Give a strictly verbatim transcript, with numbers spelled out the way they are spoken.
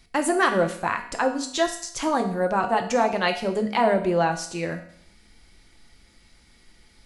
As a matter of fact, I was just telling her about that dragon I killed in Araby last year.